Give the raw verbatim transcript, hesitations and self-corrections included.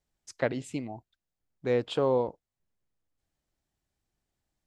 Es carísimo. De hecho,